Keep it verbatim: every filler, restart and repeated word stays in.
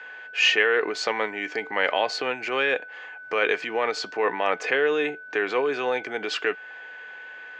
Share it with someone who you think might also enjoy it. But if you want to support monetarily, there's always a link in the description.